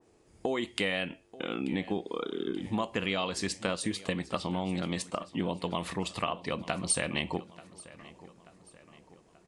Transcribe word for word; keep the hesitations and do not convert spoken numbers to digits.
oikein niin kuin materiaalisista ja systeemitason ongelmista juontuvan frustraation tämmöiseen niin kuin